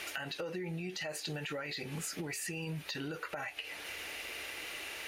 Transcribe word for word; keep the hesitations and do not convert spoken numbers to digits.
and other New Testament writings were seen to look back.